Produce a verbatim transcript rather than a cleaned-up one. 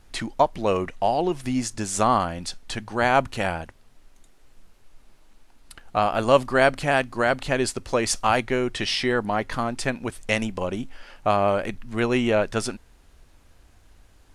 to upload all of these designs to GrabCAD. Uh, I love GrabCAD. GrabCAD is the place I go to share my content with anybody. Uh, it really uh, doesn't